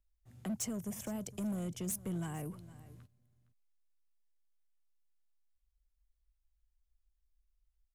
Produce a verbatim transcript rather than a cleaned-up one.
until the thread emerges below.